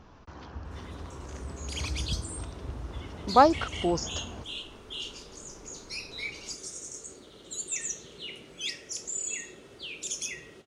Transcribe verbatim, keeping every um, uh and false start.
Байк-пост.